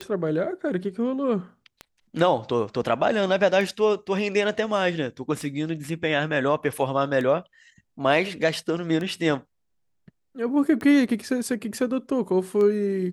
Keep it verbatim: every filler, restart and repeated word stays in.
trabalhar, cara? O que que rolou? Não, tô, tô trabalhando. Na verdade, tô, tô rendendo até mais, né? Tô conseguindo desempenhar melhor, performar melhor, mas gastando menos tempo. É porque que que que você que que você adotou? Qual foi